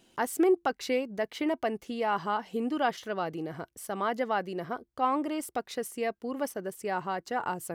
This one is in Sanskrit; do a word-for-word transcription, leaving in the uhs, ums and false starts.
अस्मिन् पक्षे दक्षिणपन्थीयाः हिन्दुराष्ट्रवादिनः, समाजवादिनः, काङ्ग्रेस् पक्षस्य पूर्वसदस्याः च आसन्।